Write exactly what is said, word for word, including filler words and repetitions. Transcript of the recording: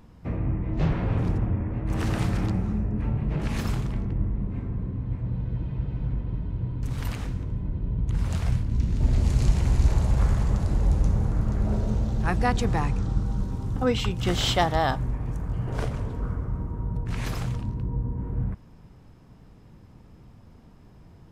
I've got your back. I wish you'd just shut up.